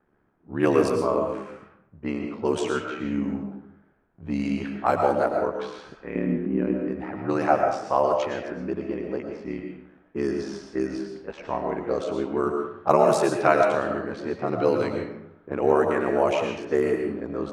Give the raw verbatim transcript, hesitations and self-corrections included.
realism of being closer to the eyeball networks and, you know, and really have a solid chance of mitigating latency is is a strong way to go. So we were, I don't want to say the tide has turned. You're going to see a ton of building in Oregon and Washington State and, and those